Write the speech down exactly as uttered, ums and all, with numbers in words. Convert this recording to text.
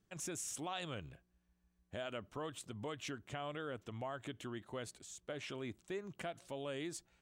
Francis Slyman had approached the butcher counter at the market to request specially thin-cut fillets